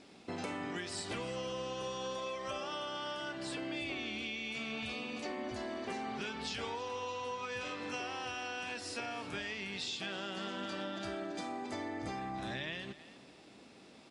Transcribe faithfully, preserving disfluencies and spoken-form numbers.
Restore unto me the joy of thy salvation.